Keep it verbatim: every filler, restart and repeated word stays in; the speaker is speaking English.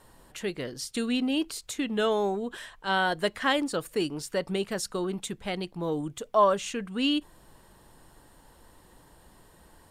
Triggers. Do we need to know uh, the kinds of things that make us go into panic mode, or should we